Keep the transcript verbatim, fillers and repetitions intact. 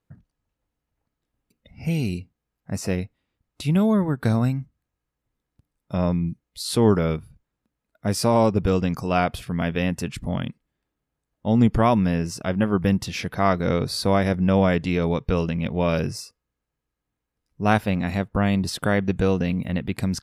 Hey, I say, do you know where we're going? Um, sort of. I saw the building collapse from my vantage point. Only problem is, I've never been to Chicago, so I have no idea what building it was. Laughing, I have Brian describe the building, and it becomes